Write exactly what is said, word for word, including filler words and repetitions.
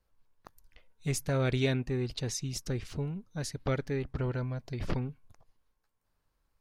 Esta variante del chasis Typhoon hace parte del programa Typhoon.